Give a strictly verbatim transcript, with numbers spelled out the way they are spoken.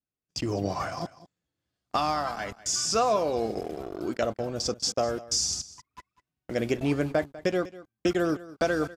you a while. Alright, so we got a bonus at the start. I'm gonna get an even back, better, bigger, better